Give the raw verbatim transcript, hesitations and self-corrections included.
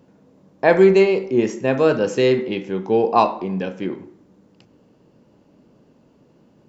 every day is never the same if you go out in the field